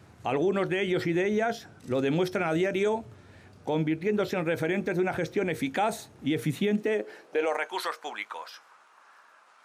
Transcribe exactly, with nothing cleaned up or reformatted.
Algunos de ellos y de ellas lo demuestran a diario, convirtiéndose en referentes de una gestión eficaz y eficiente de los recursos públicos.